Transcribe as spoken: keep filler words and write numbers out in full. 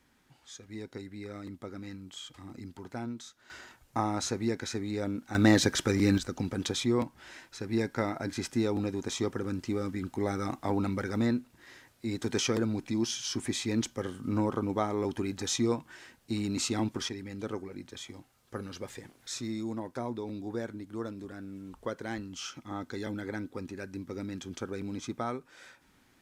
Sabia que hi havia impagaments uh, importants, uh, sabia que s'havien emès expedients de compensació, sabia que existia una dotació preventiva vinculada a un embargament, i tot això eren motius suficients per no renovar l'autorització i iniciar un procediment de regularització, però no es va fer. Si un alcalde o un govern ignoren durant quatre anys eh, que hi ha una gran quantitat d'impagaments a un servei municipal,